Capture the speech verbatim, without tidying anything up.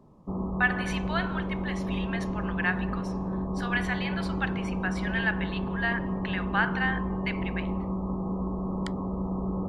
Participó en múltiples filmes pornográficos, sobresaliendo su participación en la película Cleopatra de Private.